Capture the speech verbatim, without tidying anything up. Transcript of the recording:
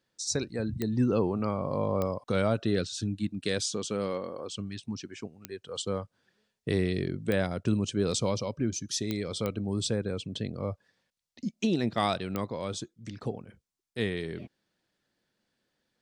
selv jeg, jeg lider under at gøre det, altså sådan give den gas, og så, og så miste motivationen lidt, og så øh, være dødmotiveret, og så også opleve succes, og så det modsatte og sådan ting, og i en eller anden grad er det jo nok også vilkårene. Øh,